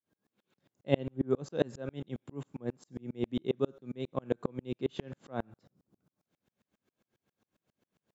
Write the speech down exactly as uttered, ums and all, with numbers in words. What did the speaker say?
And we will also examine improvements we may be able to make on the communication front.